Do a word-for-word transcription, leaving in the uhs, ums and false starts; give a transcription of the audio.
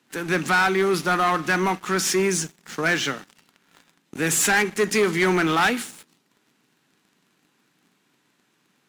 the, the values that our democracies treasure. The sanctity of human life,